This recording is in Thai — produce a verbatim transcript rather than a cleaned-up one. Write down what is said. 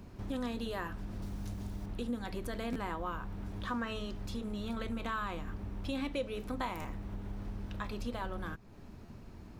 ยังไงดีอ่ะอีกหนึ่งอาทิตย์จะเล่นแล้วอ่ะทำไมทีมนี้ยังเล่นไม่ได้อ่ะพี่ให้ไปบรีฟตั้งแต่อาทิตย์ที่แล้วแล้วนะ